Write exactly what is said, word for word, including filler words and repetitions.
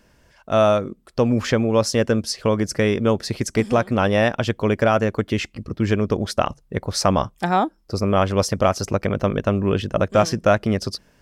k tomu všemu vlastně ten psychologický nebo psychický tlak uh-huh. na ně a že kolikrát je jako těžký pro tu ženu to ustát, jako sama. Aha. To znamená, že vlastně práce s tlakem je tam, je tam důležitá. Tak to uh-huh. asi taky něco, co